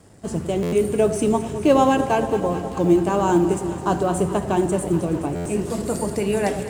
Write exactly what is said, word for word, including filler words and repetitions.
Este año y el próximo, que va a abarcar, como comentaba antes, a todas estas canchas en todo el país. El costo posterior a que